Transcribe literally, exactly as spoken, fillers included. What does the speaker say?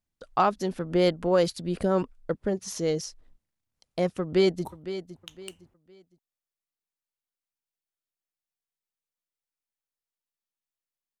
often forbid boys to become apprentices and forbid the forbid the forbid the forbid the